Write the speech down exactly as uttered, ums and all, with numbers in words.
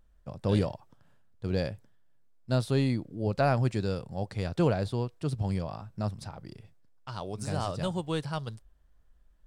都有，对不对？那所以我当然会觉得 OK 啊，对我来说就是朋友啊，那有什么差别啊？我知道，那会不会他们